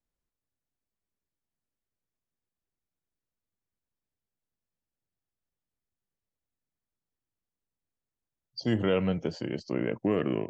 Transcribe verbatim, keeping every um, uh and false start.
Sí, realmente sí, estoy de acuerdo.